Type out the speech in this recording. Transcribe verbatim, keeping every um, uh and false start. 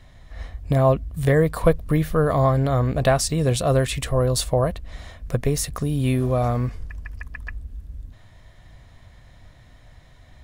Now, very quick briefer on um, Audacity. There's other tutorials for it, but basically you um,